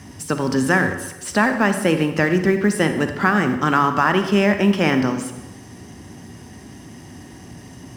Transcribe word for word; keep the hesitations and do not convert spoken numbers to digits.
Desserts. Start by saving thirty-three percent with Prime on all body care and candles.